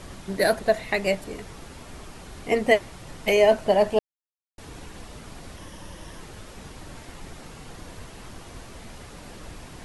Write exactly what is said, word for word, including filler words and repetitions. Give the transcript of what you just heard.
دي اكتر حاجات يعني. انت ايه اكتر اكلة؟